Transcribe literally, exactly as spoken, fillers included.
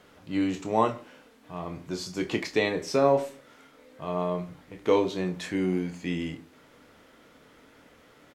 used one. Um, this is the kickstand itself. Um, it goes into the